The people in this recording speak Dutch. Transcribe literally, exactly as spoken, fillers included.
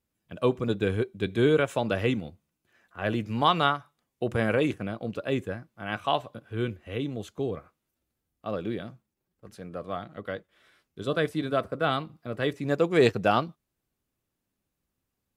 en opende de, de deuren van de hemel. Hij liet manna op hen regenen om te eten en hij gaf hun hemelskoren. Halleluja, dat is inderdaad waar. Oké, okay. Dus dat heeft hij inderdaad gedaan en dat heeft hij net ook weer gedaan